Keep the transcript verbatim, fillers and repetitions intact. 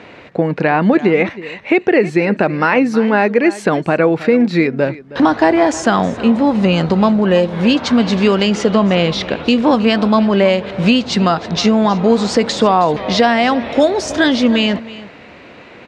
contra a mulher representa mais uma agressão para a ofendida. Uma cariação envolvendo uma mulher vítima de violência doméstica, envolvendo uma mulher vítima de um abuso sexual, já é um constrangimento.